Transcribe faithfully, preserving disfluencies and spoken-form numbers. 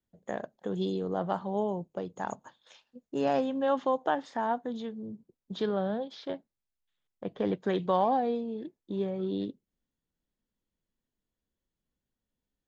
pra para o rio lavar roupa e tal. E aí meu avô passava de, de lancha, aquele playboy, e aí